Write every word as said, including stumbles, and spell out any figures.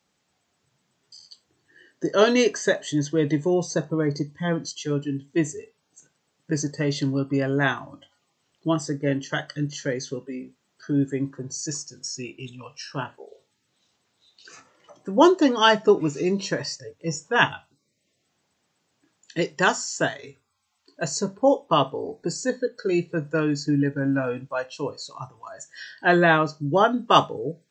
The only exception is where divorce-separated parents' children visit. Visitation will be allowed. Once again, track and trace will be proving consistency in your travel. The one thing I thought was interesting is that it does say a support bubble specifically for those who live alone by choice or otherwise allows one bubble